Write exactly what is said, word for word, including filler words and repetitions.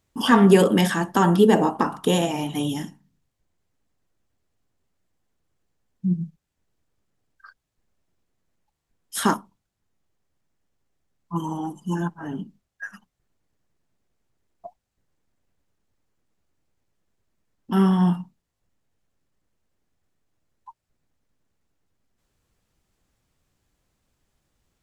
ทำเยอะไหมคะตอนที่แบบว่าปรับแก้อะไรเงี้ยอืมค่ะอ๋อใช่อ่า